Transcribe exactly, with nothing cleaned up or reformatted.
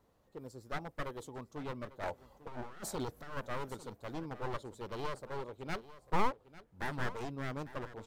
que necesitamos para que se construya el mercado. O lo hace el Estado a través del centralismo con la Subsecretaría de Desarrollo Regional, o vamos a pedir nuevamente a los